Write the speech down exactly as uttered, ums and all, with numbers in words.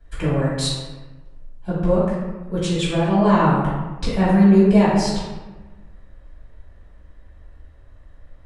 Afterwards, a book which is read aloud to every new guest.